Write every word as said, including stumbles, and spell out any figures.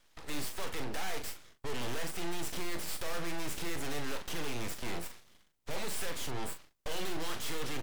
these fucking dykes were molesting these kids, starving these kids, and ended up killing these kids. Homosexuals only want children